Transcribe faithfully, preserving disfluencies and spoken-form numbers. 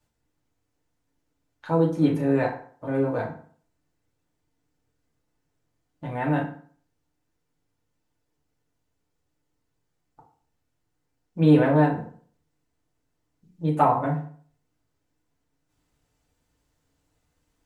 เข้าไปจีบเธออ่ะเออแบบอย่างนั้นอ่ะมีอีกไหมเพื่อนมีต่อไหม